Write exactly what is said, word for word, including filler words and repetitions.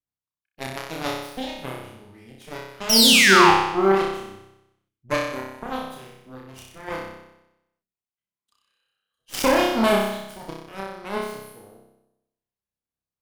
And in our standards reads are kind of good origin, but the project will destroy you. Showing mercy to the unmerciful